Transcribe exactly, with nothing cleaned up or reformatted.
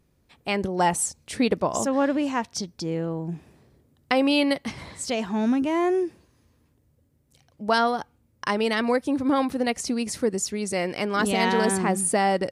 and less treatable. So what do we have to do? I mean... Stay home again? Well, I mean, I'm working from home for the next two weeks for this reason. And Los yeah. Angeles has said